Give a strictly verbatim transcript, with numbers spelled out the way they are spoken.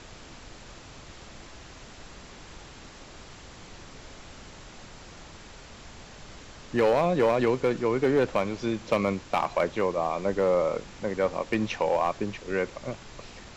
有啊有啊，有一个有一个乐团就是专门打怀旧的啊，那个那个叫啥冰球啊，冰球乐团。